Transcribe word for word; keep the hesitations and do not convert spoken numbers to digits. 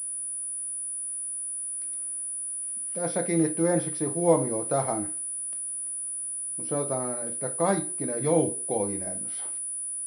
Tässä kiinnittyy ensiksi huomio tähän, kun sanotaan, että kaikki ne joukkoinensa.